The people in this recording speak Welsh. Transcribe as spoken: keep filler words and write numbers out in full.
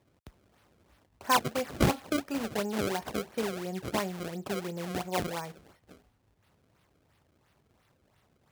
Cafodd eich corff i'w glifio'n nilach i'w theulu yn poeni yn dilyn ein marwolaeth.